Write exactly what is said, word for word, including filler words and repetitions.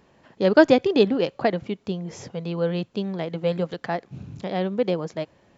ya because they I think they look at quite a few things when they were rating like the value of the card like I remember there was like